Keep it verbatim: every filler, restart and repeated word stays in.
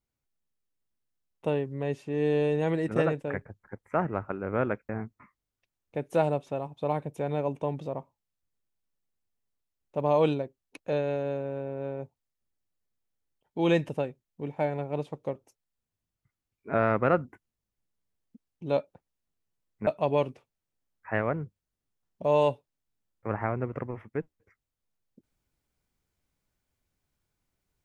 طيب ماشي. نعمل ايه خلي تاني بالك طيب؟ كانت كانت سهلة، خلي بالك يعني. كانت سهلة بصراحة، بصراحة كانت سهلة، انا غلطان بصراحة. طب هقول لك. أه... قول انت طيب، قول حاجة، انا خلاص فكرت. آه بلد. لا. لا. لا برضه. حيوان. اه. طب الحيوان ده بيتربى في البيت؟